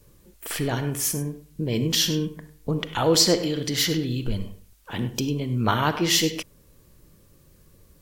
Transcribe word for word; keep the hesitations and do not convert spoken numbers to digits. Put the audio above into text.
Pflanzen, Menschen und Außerirdische leben, an denen magische